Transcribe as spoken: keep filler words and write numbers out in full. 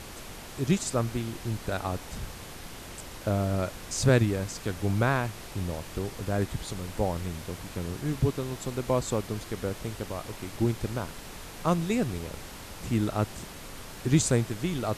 Ryssland vill inte att uh, Sverige ska gå med i NATO, och det här är typ som en varning. De skickar någon ubåt eller något sånt. Det är bara så att de ska börja tänka bara, okej, okay, gå inte med. Anledningen till att Ryssland inte vill att